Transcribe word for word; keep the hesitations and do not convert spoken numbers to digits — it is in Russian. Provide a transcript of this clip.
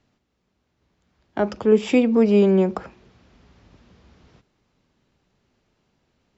отключить будильник